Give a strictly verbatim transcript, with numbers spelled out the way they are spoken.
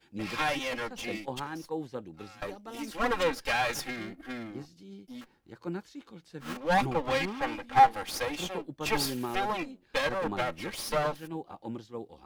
high energy. He's one of those guys who, who walk away from the conversation just feeling better about yourself